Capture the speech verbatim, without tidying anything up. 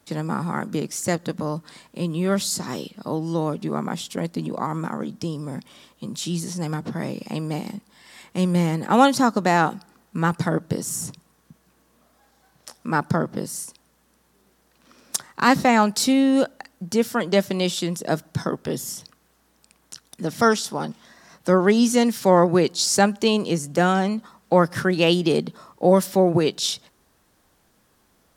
of my heart be acceptable in your sight. Oh, Lord, you are my strength and you are my redeemer. In Jesus' name I pray. Amen. Amen. I want to talk about my purpose. My purpose. I found two different definitions of purpose. The first one, the reason for which something is done or created or for which